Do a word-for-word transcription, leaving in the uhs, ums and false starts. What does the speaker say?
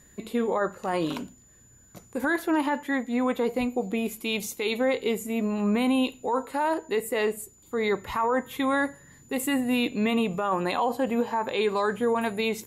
Two are playing. The first one I have to review, which I think will be Steve's favorite, is the Mini Orca. This says for your power chewer. This is the mini bone. They also do have a larger one of these